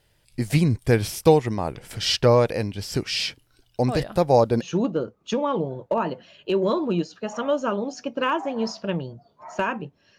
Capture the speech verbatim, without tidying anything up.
Vinterstormar förstör en resurs. Om Olha, detta var den... ajuda de um aluno. Olha, eu amo isso, porque são meus alunos que trazem isso para mim, sabe?